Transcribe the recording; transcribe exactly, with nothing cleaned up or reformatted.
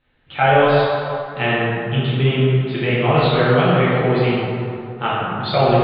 chaos and inconvenient to being honest to everyone. We're causing, um, we're solving